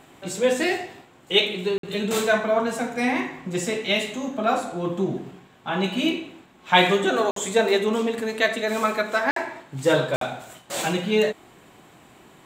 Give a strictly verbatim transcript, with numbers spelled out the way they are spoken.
इसमें से एक एक दो एग्जाम्पल और ले सकते हैं, जैसे H two plus O two, यानी कि हाइड्रोजन और ऑक्सीजन ये दोनों मिलकर क्या चीज का निर्माण करता है, जल का। यानी कि